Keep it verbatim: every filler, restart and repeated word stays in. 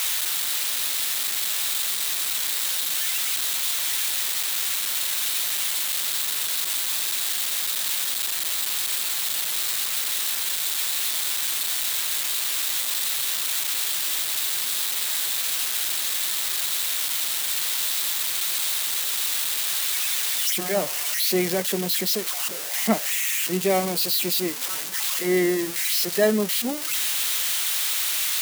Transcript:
Celui-là, c'est exactement ce que c'est. Littéralement, c'est ce que c'est. Et c'est tellement fou